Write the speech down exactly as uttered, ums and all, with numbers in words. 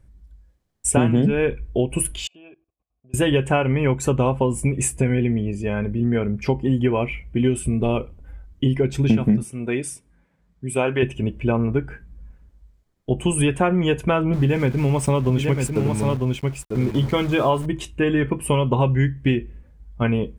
Hı hı. Sence otuz kişi bize yeter mi yoksa daha fazlasını istemeli miyiz yani bilmiyorum. Çok ilgi var. Biliyorsun daha ilk Hı açılış hı. haftasındayız. Güzel bir etkinlik planladık. otuz yeter mi yetmez mi bilemedim ama sana danışmak Bilemedim ama istedim bunu. sana danışmak istedim. İlk önce az bir kitleyle yapıp sonra daha büyük bir hani